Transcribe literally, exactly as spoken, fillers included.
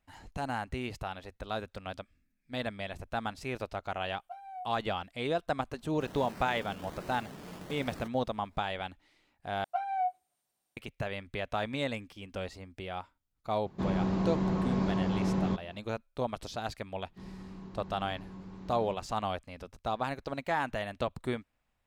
tänään tiistaina sitten laitettu noita meidän mielestä tämän siirtotakaraja-ajan. Ei välttämättä juuri tuon päivän, mutta tämän viimeisten muutaman päivän ää, merkittävimpiä tai mielenkiintoisimpia kauppoja top kymmenen listalla. Ja niin kuin Tuomas tuossa äsken mulle tota noin, tauolla sanoit, niin tota, tää on vähän niin kuin tämmönen käänteinen top kymmenen.